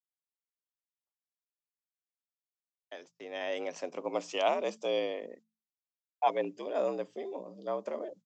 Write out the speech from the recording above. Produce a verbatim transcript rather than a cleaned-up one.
El cine ahí en el centro comercial, este, Aventura, donde fuimos la otra vez.